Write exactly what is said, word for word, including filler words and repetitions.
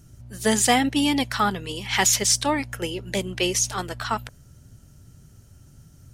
The Zambian economy has historically been based on the copper